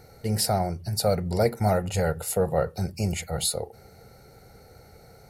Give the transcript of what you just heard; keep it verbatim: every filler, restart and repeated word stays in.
sound and saw the black mark jerk forward an inch or so.